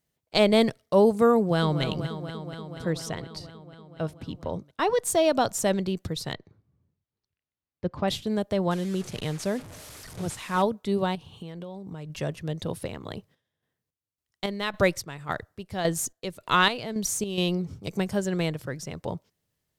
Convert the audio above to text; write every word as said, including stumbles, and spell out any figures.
and an overwhelming percent of people, I would say about seventy percent, the question that they wanted me to answer was, how do I handle my judgmental family? And that breaks my heart, because if I am seeing, like my cousin Amanda, for example,